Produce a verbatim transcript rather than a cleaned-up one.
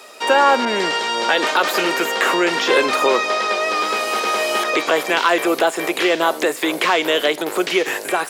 Dann ein absolutes Cringe-Intro. Ich berechne also das Integrieren, hab deswegen keine Rechnung von dir. Sagst